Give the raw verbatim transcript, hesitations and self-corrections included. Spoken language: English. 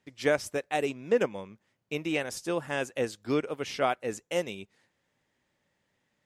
suggests that at a minimum, Indiana still has as good of a shot as any